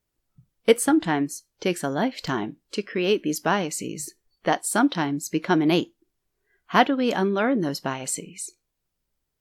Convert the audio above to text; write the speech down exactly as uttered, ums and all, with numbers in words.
It sometimes takes a lifetime to create these biases that sometimes become innate. How do we unlearn those biases?